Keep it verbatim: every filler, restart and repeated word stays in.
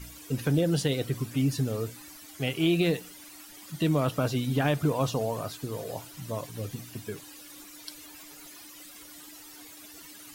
en fornemmelse af, at det kunne blive til noget. Men ikke, det må jeg også bare sige, jeg blev også overrasket over, hvor, hvor vildt det blev.